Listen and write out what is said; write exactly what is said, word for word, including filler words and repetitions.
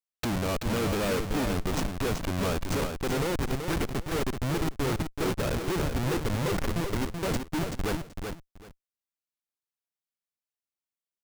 do not know that I approve of the suggestion myself, but in order to bring it before the committee for its vote, I feel I can make a motion to request these